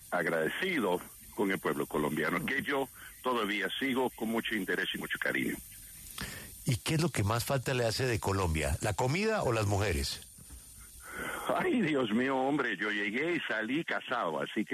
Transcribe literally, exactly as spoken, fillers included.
agradecido con el pueblo colombiano, que yo todavía sigo con mucho interés y mucho cariño. ¿Y qué es lo que más falta le hace de Colombia? ¿La comida o las mujeres? Ay, Dios mío, hombre, yo llegué y salí casado, así que